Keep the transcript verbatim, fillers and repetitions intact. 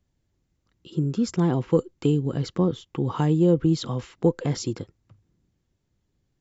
in this line of work they were exposed to higher risk of work accidents